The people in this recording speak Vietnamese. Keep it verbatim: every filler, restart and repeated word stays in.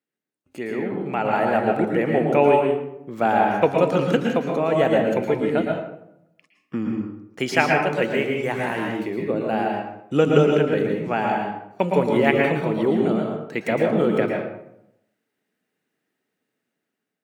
Kiểu mà lại là một đứa trẻ mồ côi và không có thân thích, không có gia đình, không có gì hết. Ừm. Thì sau một cái thời gian dài kiểu gọi là lên lên trên biển và không còn gì ăn, không còn gì uống nữa, thì cả bốn người cảm